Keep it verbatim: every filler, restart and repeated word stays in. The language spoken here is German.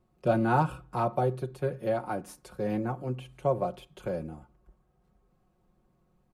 Danach arbeitete er als Trainer und Torwarttrainer.